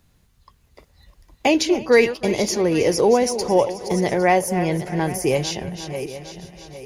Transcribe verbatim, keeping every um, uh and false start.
Ancient Greek in Italy is always taught in the Erasmian pronunciation.